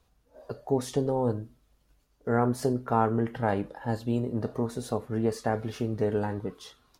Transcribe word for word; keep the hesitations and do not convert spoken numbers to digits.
A Costanoan Rumsen Carmel tribe has been in the process of re-establishing their language.